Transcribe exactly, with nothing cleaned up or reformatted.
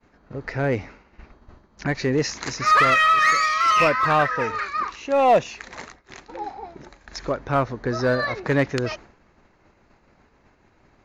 Okay. Actually, this this is quite it's quite powerful. Shush. It's quite powerful because uh, I've connected this.